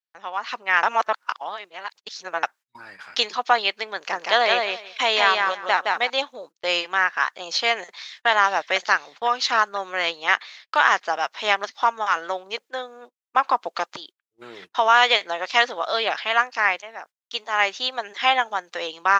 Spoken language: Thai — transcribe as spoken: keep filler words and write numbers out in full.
เพราะว่าทำงานแล้วมอเตอร์อ๋ออย่างเงี้ยแหละอีกทีมันแบบใช่ครับกินเข้าไปนิดนึงเหมือนกันก็เลยพยายามลดแบบไม่ได้โหมตัวเองมากค่ะอย่างเช่นเวลาแบบไปสั่งพวกชานมอะไรอย่างเงี้ยก็อาจจะแบบพยายามลดความหวานลงนิดนึงมากกว่าปกติอืมเพราะว่าอย่างน้อยก็แค่รู้สึกว่าเอออยากให้ร่างกายได้แบบกินอะไรที่มันให้รางวัลตัวเองบ้าง